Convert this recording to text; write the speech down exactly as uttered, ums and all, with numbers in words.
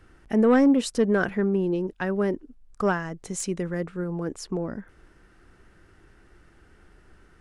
And though I understood not her meaning, I went glad to see the red room once more.